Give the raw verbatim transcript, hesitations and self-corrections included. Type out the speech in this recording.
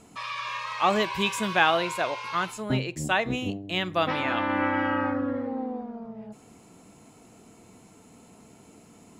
I'll hit peaks and valleys that will constantly excite me and bum me out.